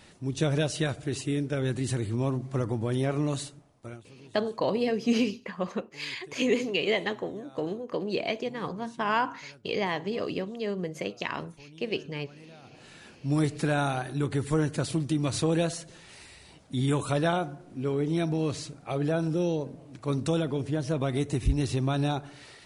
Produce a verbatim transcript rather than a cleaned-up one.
Muchas gracias, Presidenta Beatriz Argimón, por acompañarnos. Tống cổ giao duyên đồ thì mình nghĩ là nó cũng cũng cũng dễ chứ nó không có khó. Nghĩa là ví dụ giống như mình sẽ chọn cái việc này. Muestra lo que fueron estas últimas horas y ojalá lo veníamos hablando con toda la confianza para que este fin de semana